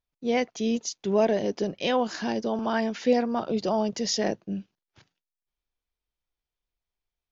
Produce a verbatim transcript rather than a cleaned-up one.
Eartiids duorre it in eeuwigheid om mei in firma útein te setten.